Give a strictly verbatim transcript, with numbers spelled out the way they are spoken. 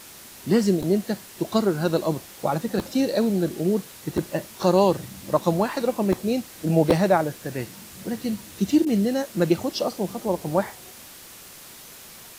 لازم ان انت تقرر هذا الامر. وعلى فكره كتير قوي من الامور بتبقى قرار رقم واحد، رقم اثنين المجاهده على الثبات، ولكن كتير مننا ما بياخدش اصلا خطوه رقم واحد.